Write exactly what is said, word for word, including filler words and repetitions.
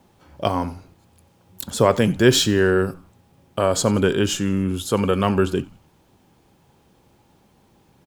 Um, so I think this year, uh, some of the issues, some of the numbers that